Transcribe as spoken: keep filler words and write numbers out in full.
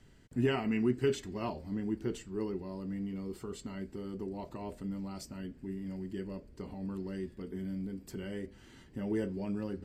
Yeah, I mean, we pitched well. I mean, we pitched really well. I mean, you know, the first night, the the walk off, and then last night we, you know, we gave up the homer late. But and then today, you know, we had one really